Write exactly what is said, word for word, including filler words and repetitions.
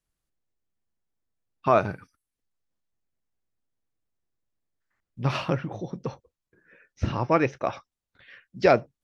はいはい。なるほど。サバですか。じゃあ、